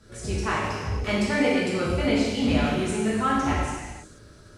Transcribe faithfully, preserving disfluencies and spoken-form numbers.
you typed and turn it into a finished email using the context.